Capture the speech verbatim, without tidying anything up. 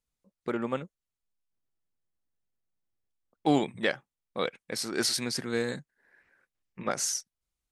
por el humano. Uh, ya. A ver, eso, eso sí me sirve más.